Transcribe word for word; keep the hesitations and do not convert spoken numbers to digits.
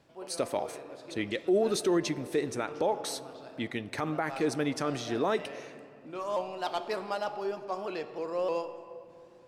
stuff off. So you can get all the storage you can fit into that box. You can come back as many times as you like. Noong nakapirma na po yung panghuli, puro